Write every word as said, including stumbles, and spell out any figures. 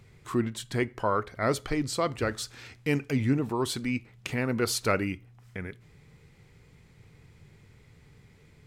recruited to take part as paid subjects in a university cannabis study, and it